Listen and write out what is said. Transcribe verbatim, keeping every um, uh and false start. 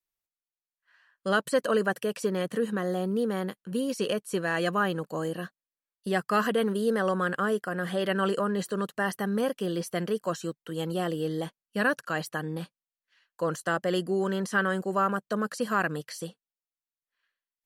Lapset olivat keksineet ryhmälleen nimen Viisi etsivää ja vainukoira, ja kahden viime loman aikana heidän oli onnistunut päästä merkillisten rikosjuttujen jäljille ja ratkaista ne, konstaapeli Goonin sanoin kuvaamattomaksi harmiksi.